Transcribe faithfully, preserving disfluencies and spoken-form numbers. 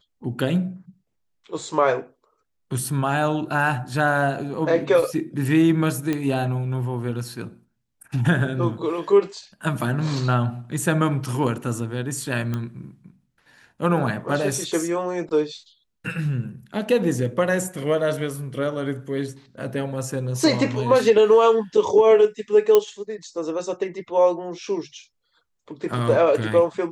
O quem? O Smile. O Smile. Ah, já É ouvi- aquele. se- vi, mas de, yeah, não, não vou ver esse filme. Não, Não. não curtes? Ah, pá, não, não. Isso é mesmo terror, estás a ver? Isso já é mesmo. Ou não é? Não, mas foi Parece que. fixe, se- havia um e dois. Ah, quer dizer, parece terror às vezes no trailer e depois até uma cena Sim, só tipo, mais. imagina, não é um terror tipo daqueles fodidos, estás a ver? Só tem tipo alguns sustos. Porque tipo, Ah, é, ok. tipo, é um filme